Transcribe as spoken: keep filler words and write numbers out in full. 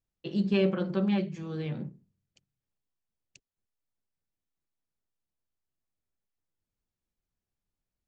y que de pronto me ayuden.